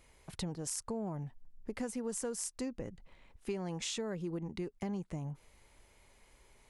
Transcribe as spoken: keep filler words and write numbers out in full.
laughed him to scorn because he was so stupid, feeling sure he wouldn't do anything.